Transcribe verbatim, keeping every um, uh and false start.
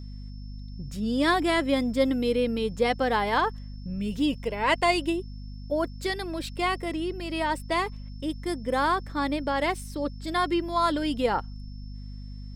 जि'यां गै व्यंजन मेरे मेजै पर आया, मिगी करैह्त आई गेई। ओचन मुश्कै करी मेरे आस्तै इक ग्राह् खाने बारै सोचना बी मुहाल होई गेआ।